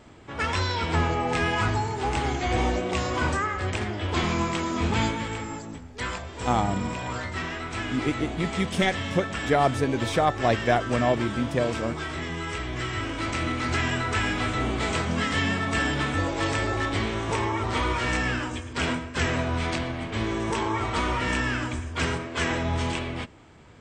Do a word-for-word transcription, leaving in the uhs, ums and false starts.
Um, you, you, you can't put jobs into the shop like that when all the details aren't.